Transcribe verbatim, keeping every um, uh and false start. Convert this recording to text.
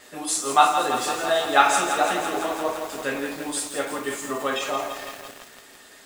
Rytmus máte tady vysvětlený, já jsem, já jsem chtěl opakovat ten rytmus jako děvču do kolečka.